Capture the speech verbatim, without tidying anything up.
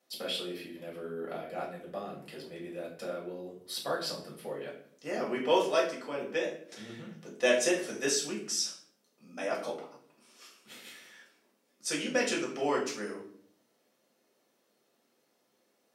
especially if you've never uh, gotten into Bond, because maybe that uh, will spark something for you. Yeah, we both liked it quite a bit. Mm-hmm. But that's it for this week's Mea Culpa. So you mentioned the board, Drew.